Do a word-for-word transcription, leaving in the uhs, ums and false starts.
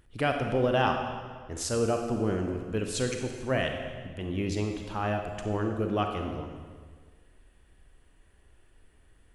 He got the bullet out and sewed up the wound with a bit of surgical thread he'd been using to tie up a torn good luck emblem.